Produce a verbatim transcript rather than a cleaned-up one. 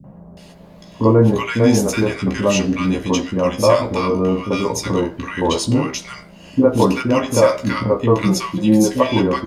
W kolejnej scenie na pierwszym planie widzimy policjanta opowiadającego o projekcie społecznym. W tle policjanta i pracownik cywilny pakują